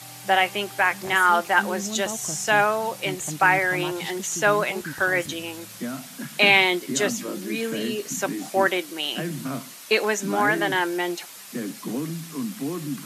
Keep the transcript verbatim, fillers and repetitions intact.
that I think back now, that was just so inspiring and so encouraging and just really supported me. It was more than a mentor.